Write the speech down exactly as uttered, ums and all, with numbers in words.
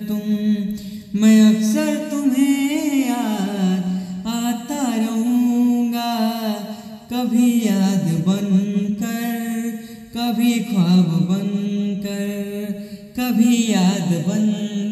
तुम मैं अक्सर तुम्हें याद आता रहूँगा, कभी याद बनकर, कभी ख्वाब बनकर, कभी याद बन